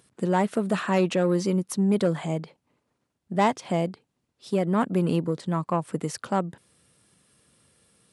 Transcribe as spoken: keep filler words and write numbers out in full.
The life of the Hydra was in its middle head. That head he had not been able to knock off with his club.